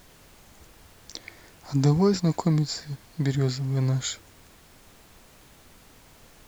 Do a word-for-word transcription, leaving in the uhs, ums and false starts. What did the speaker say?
а давай знакомиться березовые наши